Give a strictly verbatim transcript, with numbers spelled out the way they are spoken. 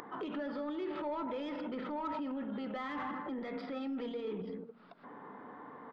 It was only four days before he would be back in that same village.